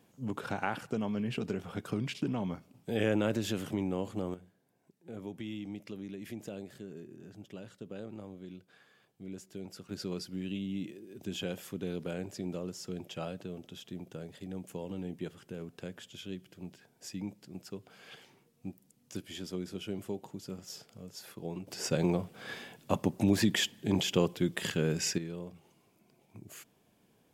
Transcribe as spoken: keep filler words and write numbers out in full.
wirklich ein echter Name ist oder einfach ein Künstlername? Ja, nein, das ist einfach mein Nachname. Wobei mittlerweile, ich finde es eigentlich ein schlechter Bandname, weil, weil es tönt so ein bisschen so, als würde ich der Chef von dieser Band sein und alles so entscheiden. Und das stimmt eigentlich hin und vorne nicht. Ich bin einfach der, der Texte schreibt und singt und so. Und das bist ja sowieso schon im Fokus als, als Frontsänger. Aber die Musik entsteht wirklich sehr auf